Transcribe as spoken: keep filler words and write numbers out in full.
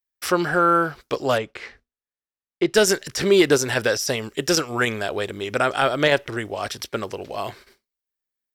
from her, but like it doesn't. To me, it doesn't have that same. It doesn't ring that way to me. But I, I may have to rewatch. It's been a little while.